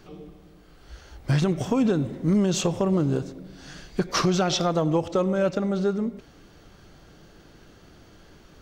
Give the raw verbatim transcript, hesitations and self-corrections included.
Men aytdim, "Qo'y" dedim. "Men so'qirman" dedi. "E, ko'z ochiq odamni o'qitalmayapmiz" dedim.